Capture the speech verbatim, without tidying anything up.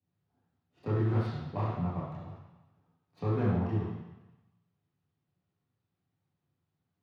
一人暮らしも悪くなかったが、それでも起きろ。